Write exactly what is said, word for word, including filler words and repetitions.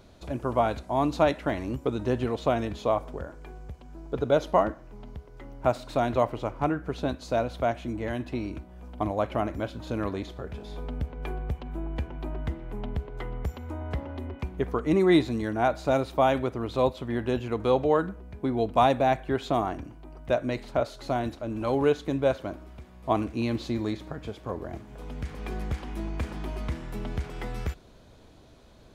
and provides on-site training for the digital signage software. But the best part? Husk Signs offers a one hundred percent satisfaction guarantee on electronic message center lease purchase. If for any reason you're not satisfied with the results of your digital billboard, we will buy back your sign. That makes Husk Signs a no-risk investment on an E M C lease purchase program.